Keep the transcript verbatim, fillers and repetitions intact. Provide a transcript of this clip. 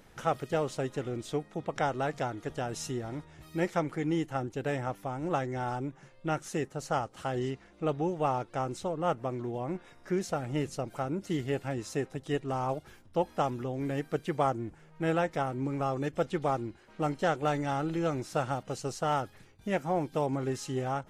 ข้าพเจ้าไสเจริญสุขผู้ประกาศรายการกระจายเสียงในค่ำคืนนี้ท่านจะได้รับฟังรายงานนักเศรษฐศาสตร์ไทยระบุว่าการโซลาดบังหลวงคือสาเหตุสำคัญที่เฮ็ดให้เศรษฐกิจลาวตกต่ำลงในปัจจุบันในรายการเมืองลาวในปัจจุบันหลังจากรายงานเรื่องสหประชาชาติเรียกห้องต่อมาเลเซีย